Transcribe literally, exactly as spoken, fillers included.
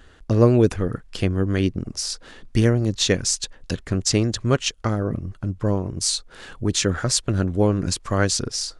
Along with her came her maidens, bearing a chest that contained much iron and bronze, which her husband had won as prizes.